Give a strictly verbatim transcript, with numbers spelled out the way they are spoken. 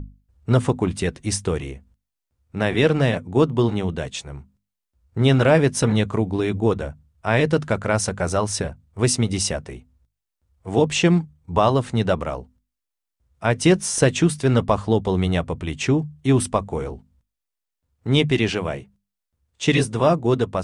На факультет истории. Наверное, год был неудачным. Не нравятся мне круглые года, а этот как раз оказался восьмидесятый. В общем, баллов не добрал. Отец сочувственно похлопал меня по плечу и успокоил. Не переживай. Через два года